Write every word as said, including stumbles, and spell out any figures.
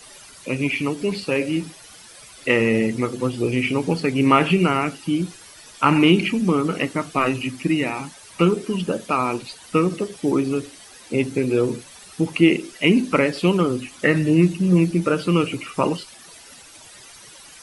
a gente não consegue, é, como é que eu posso dizer? A gente não consegue imaginar que a mente humana é capaz de criar tantos detalhes, tanta coisa, entendeu? Porque é impressionante, é muito, muito impressionante. Eu te falo